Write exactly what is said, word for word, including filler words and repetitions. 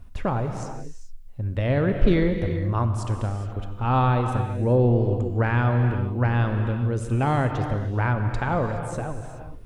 thrice, and there appeared the monster dog with eyes that rolled round and round and were as large as the round tower itself.